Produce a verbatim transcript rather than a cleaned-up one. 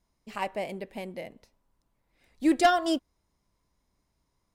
hyper independent. You don't need